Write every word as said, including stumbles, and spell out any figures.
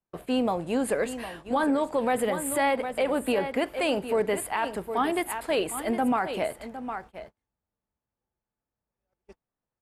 female users. One local resident said it would be a good thing for this app to find its place in the market.